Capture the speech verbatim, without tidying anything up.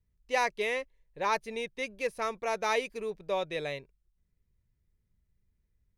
हत्याकेँ राजनीतिज्ञ साम्प्रदायिक रूप दऽ देलनि।